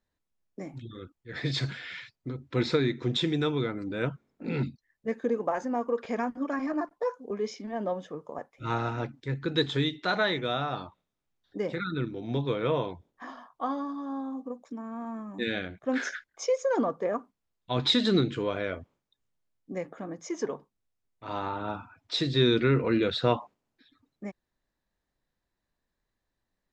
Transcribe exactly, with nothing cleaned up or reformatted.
네. 어, 저, 뭐 벌써 이 군침이 넘어가는데요. 네, 그리고 마지막으로 계란 후라이 하나 딱 올리시면 너무 좋을 것 같아요. 아, 게- 근데 저희 딸아이가 네. 계란을 못 먹어요. 아, 그렇구나. 예. 그럼 치, 치즈는 어때요? 어, 치즈는 좋아해요. 네, 그러면 치즈로. 아, 치즈를 올려서. 네.